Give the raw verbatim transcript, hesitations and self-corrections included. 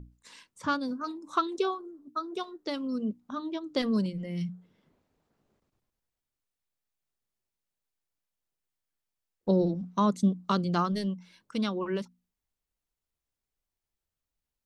사는 환, 환경 환경 때문 환경 때문이네. 어. 아 진 아니 나는 그냥 원래